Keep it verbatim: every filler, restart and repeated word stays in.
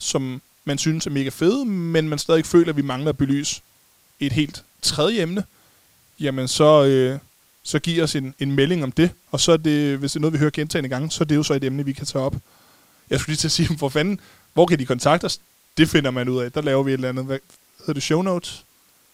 som man synes er mega fede, men man stadig føler, at vi mangler at belyse et helt tredje emne, jamen så, øh, så giv os en, en melding om det, og så er det, hvis det er noget, vi hører gentagne gange, så er det jo så et emne, vi kan tage op. Jeg skulle lige til at sige, hvor fanden, hvor kan de kontakte os? Det finder man ud af. Der laver vi et eller andet, hvad hedder det, show notes?